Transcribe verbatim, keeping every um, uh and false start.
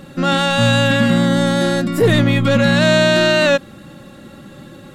من تمی بره